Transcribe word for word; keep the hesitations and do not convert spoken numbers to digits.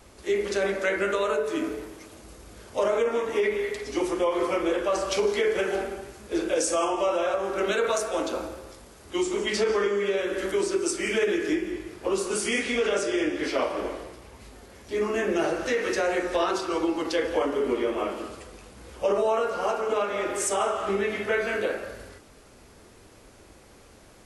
एक बेचारी प्रेग्नेंट औरत थी, और अगर वो एक जो फोटोग्राफर मेरे पास छुप के फिर वो इस्लामाबाद आया, वो फिर मेरे पास पहुंचा कि उसको पीछे पड़ी हुई है क्योंकि उससे तस्वीर लेनी थी, और उस तस्वीर की वजह से ये इंकशाफ हुआ कि इन्होंने नहते बेचारे पांच लोगों को चेक पॉइंट पे गोलियां मार दी, और वो औरत हाथ उठा रही है, सात महीने की प्रेग्नेंट है।